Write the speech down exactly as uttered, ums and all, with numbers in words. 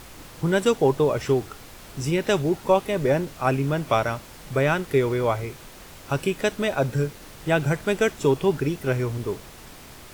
हुन जो पोटो अशोक, जीअं त वुडकॉक ऐं ॿियनि आलिमनि पारां बयानु कयो वियो आहे, हक़ीक़त में अधु या घटि में घटि चोथों ग्रीक रहियो हूंदो।